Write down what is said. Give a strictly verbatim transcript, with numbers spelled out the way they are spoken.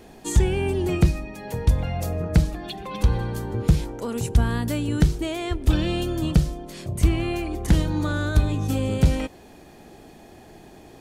Поруч падають невинні, ти тримаєш.